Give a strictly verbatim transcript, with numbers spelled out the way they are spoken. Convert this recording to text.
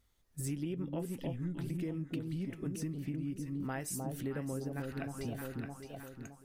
Sie leben oft in hügeligem Gebiet und sind wie die meisten Fledermäuse nachtaktiv.